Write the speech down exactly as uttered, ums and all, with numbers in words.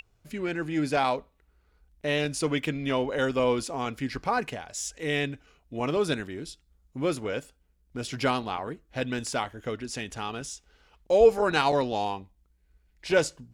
a few interviews out, and so we can, you know, air those on future podcasts. And one of those interviews was with Mister John Lowry, head men's soccer coach at Saint Thomas. Over an hour long, just